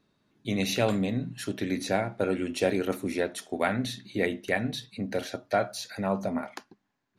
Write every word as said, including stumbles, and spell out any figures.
Inicialment s'utilitzà per allotjar-hi refugiats cubans i haitians interceptats en alta mar.